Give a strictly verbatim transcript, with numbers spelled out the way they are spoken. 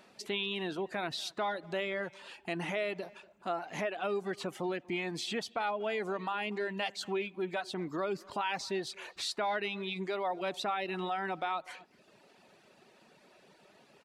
As we'll kind of start there and head uh, head over to Philippians. Just by way of reminder, next week we've got some growth classes starting. You can go to our website and learn about